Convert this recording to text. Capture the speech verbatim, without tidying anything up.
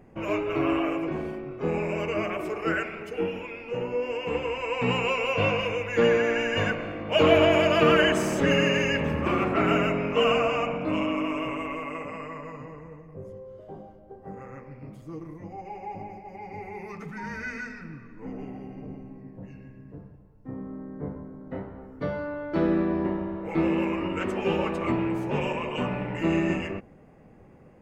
Autumn fall on me.